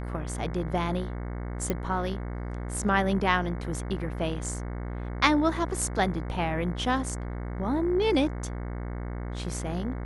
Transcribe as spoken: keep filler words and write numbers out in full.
"Of course I did, Vanny," said Polly, smiling down into his eager face. "And we'll have a splendid pair in just one minute," she sang.